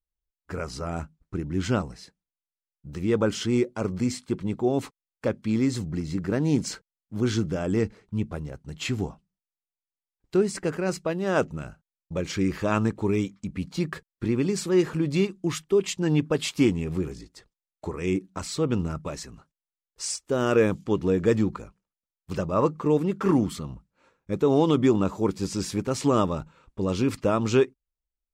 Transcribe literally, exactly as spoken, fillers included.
Гроза приближалась. Две большие орды степняков копились вблизи границ, выжидали непонятно чего. То есть как раз понятно, большие ханы Курей и Питик привели своих людей уж точно не почтение выразить. Курей особенно опасен. Старая подлая гадюка. Вдобавок кровник русам. Это он убил на Хортице Святослава, положив там же